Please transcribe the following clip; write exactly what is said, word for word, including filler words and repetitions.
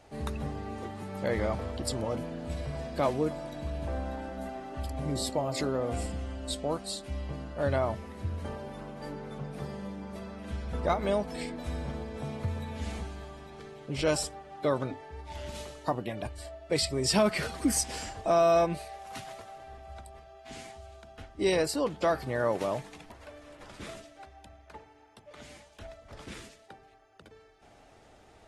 There you go. Get some wood. Got wood. New sponsor of sports. Or no. Got milk. Just government propaganda. Basically is how it goes. Um, yeah, it's a little dark in here, oh well.